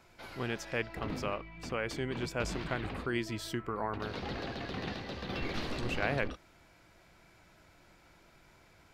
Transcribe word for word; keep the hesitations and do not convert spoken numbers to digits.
when its head comes up. So I assume it just has some kind of crazy super armor. I wish I had